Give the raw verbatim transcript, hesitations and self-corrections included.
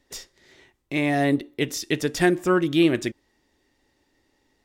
And it's it's a ten thirty game. It's a